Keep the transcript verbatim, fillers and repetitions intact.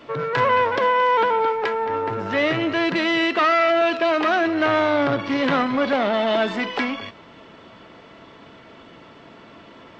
जिंदगी का तमन्ना थी हम राज की